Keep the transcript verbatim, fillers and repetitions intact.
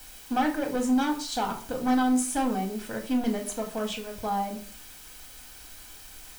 Margaret was not shocked, but went on sewing for a few minutes before she replied.